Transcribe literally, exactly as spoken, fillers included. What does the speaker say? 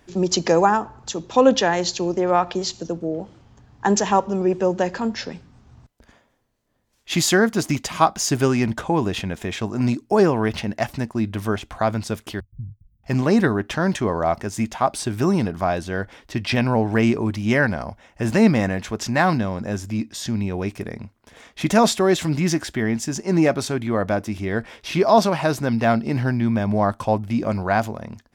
for me to go out, to apologise to all the Iraqis for the war, and to help them rebuild their country. She served as the top civilian coalition official in the oil-rich and ethnically diverse province of Kirkuk, and later returned to Iraq as the top civilian advisor to General Ray Odierno, as they managed what's now known as the Sunni Awakening. She tells stories from these experiences in the episode you are about to hear. She also has them down in her new memoir called The Unraveling.